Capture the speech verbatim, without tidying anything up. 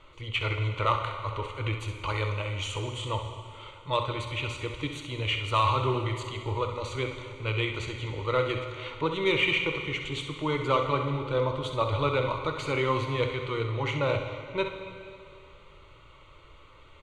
Tvý černý drak, a to v edici Tajemné soucno. Máte-li spíše skeptický než záhadologický pohled na svět, nedejte se tím odradit. Vladimír Šiška totiž přistupuje k základnímu tématu s nadhledem a tak seriózně, jak je to jen možné. Ne...